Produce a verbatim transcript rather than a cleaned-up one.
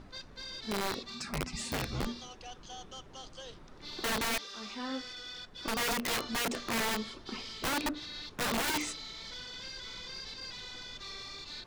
twenty-seven. And I have already got rid of, I think, at least